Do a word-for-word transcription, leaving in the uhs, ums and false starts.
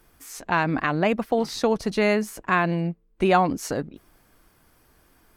um, our labour force shortages, and the answer